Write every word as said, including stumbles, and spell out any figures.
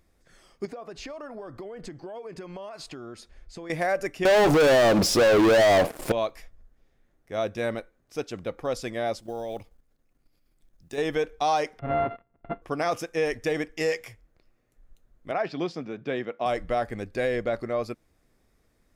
who thought the children were going to grow into monsters, so he had to kill them. So yeah, fuck. God damn it. Such a depressing ass world. David Icke. Pronounce it Ick. David Icke. Man, I used to listen to David Icke back in the day, back when I was a